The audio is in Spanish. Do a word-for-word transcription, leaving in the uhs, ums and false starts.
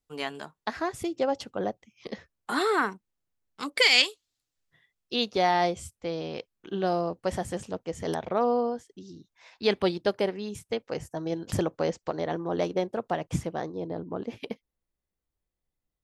Ondeando. Ajá, sí, lleva chocolate. Ah, ok. Y ya este, lo, pues haces lo que es el arroz y, y el pollito que herviste, pues también se lo puedes poner al mole ahí dentro para que se bañe en el mole.